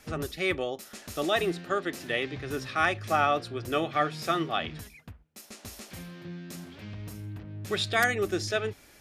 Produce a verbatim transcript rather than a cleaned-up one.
On the table, the lighting's perfect today because it's high clouds with no harsh sunlight. We're starting with the seven